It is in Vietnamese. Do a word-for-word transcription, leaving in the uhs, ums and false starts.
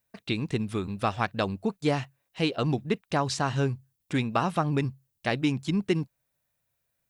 phát triển thịnh vượng và hoạt động quốc gia, hay ở mục đích cao xa hơn, truyền bá văn minh, cải biên chính tinh.